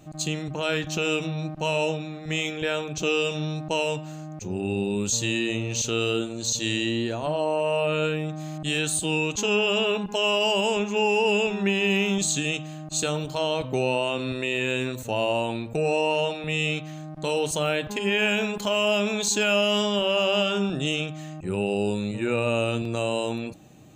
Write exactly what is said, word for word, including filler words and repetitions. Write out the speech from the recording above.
金牌珍宝，明亮珍宝，主心生喜爱。耶稣珍宝如明星，向他冠冕放光明，都在天堂享安宁，永远能